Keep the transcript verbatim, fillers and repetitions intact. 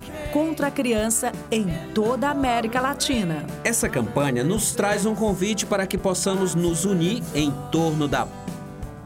contra a criança em toda a América Latina. Essa campanha nos traz um convite para que possamos nos unir em torno da